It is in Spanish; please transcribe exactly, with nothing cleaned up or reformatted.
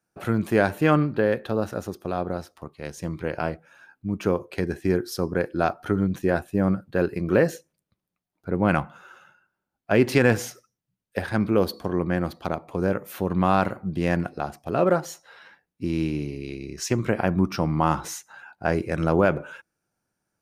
pronunciación de todas esas palabras, porque siempre hay mucho que decir sobre la pronunciación del inglés. Pero bueno, ahí tienes ejemplos por lo menos para poder formar bien las palabras, y siempre hay mucho más ahí en la web.